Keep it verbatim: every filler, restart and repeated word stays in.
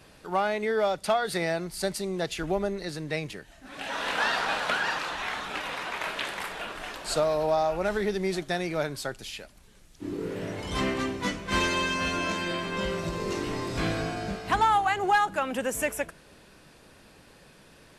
Ryan, you're uh, Tarzan, sensing that your woman is in danger. So uh, whenever you hear the music, Denny, go ahead and start the show. Hello and welcome to the six o'clock.